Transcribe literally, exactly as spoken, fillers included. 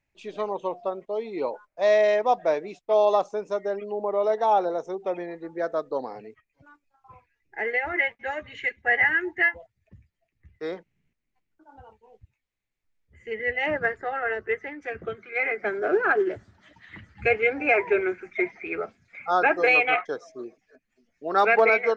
ci sono soltanto io e vabbè, visto l'assenza del numero legale, la seduta viene rinviata a domani alle ore dodici e quaranta. Sì. Si rileva solo la presenza del consigliere Sandovalle, che rinvia al giorno successivo. Ah, va giorno bene successivo. Una va buona bene. giornata